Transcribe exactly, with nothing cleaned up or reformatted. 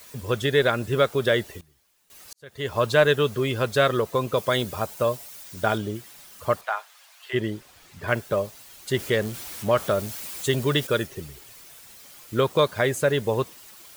भोजी रांधिबाकू जाइथिली। सेठी हजार रु दुई हजार लोकंक पई भात डाली खटा खीरी घांट चिकेन मटन चिंगुड़ी करिथिली। लोक खाई सारी बहुत